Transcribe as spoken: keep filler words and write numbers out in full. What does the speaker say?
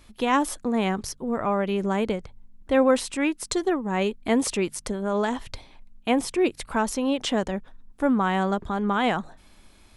Gas lamps were already lighted. There were streets to the right and streets to the left, and streets crossing each other for mile upon mile.